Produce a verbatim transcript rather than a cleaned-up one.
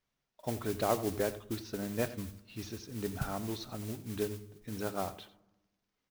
Onkel Dagobert grüßt seinen Neffen, hieß es in dem harmlos anmutenden Inserat.